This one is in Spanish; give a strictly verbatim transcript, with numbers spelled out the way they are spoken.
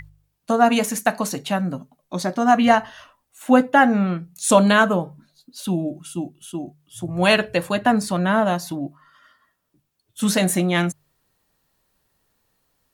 todavía se está cosechando. O sea, todavía fue tan sonado su, su, su, su muerte, fue tan sonada su, sus enseñanzas.